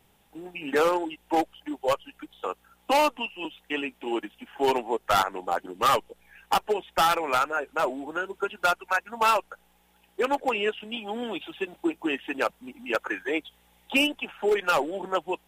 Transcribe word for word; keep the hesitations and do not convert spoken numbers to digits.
um milhão e poucos mil votos no Espírito Santo. Todos os eleitores que foram votar no Magno Malta apostaram lá na, na urna no candidato Magno Malta. Eu não conheço nenhum, e se você me conhecer, me, me apresente, quem que foi na urna votar